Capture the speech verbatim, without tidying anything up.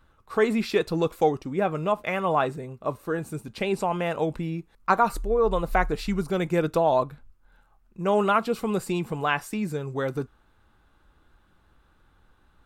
Crazy shit to look forward to. We have enough analyzing of, for instance, the Chainsaw Man O P. I got spoiled on the fact that she was going to get a dog. No, not just from the scene from last season where the